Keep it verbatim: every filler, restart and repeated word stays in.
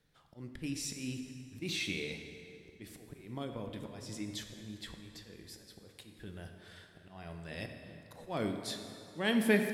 On P C this year, before hitting mobile devices in twenty twenty-two, so that's worth keeping a, an eye on there. Quote, Grand Theft